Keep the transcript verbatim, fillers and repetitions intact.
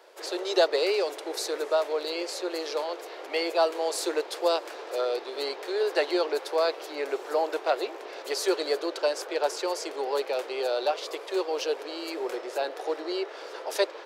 Ce nid d'abeilles, on trouve sur le bas-volet, sur les jantes, mais également sur le toit euh, du véhicule. D'ailleurs, le toit qui est le plan de Paris. Bien sûr, il y a d'autres inspirations si vous regardez euh, l'architecture aujourd'hui ou le design produit. En fait,